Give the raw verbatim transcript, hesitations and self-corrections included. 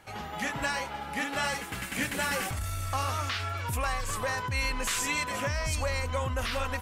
Good night, good night, good night. Uh, flash rap in the city. Swag on the hundred